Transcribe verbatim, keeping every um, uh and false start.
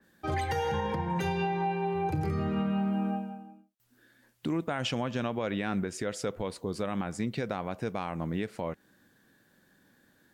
درود بر شما جناب آریان، بسیار سپاسگزارم از این که دعوت برنامه فارسی